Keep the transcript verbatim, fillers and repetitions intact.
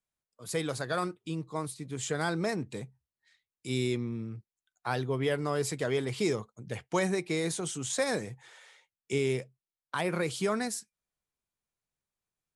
o sea, y lo sacaron inconstitucionalmente y, um, al gobierno ese que había elegido. Después de que eso sucede, eh, hay regiones